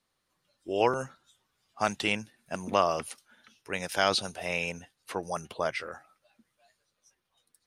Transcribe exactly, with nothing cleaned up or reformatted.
War, hunting, and love bring a thousand pain for one pleasure.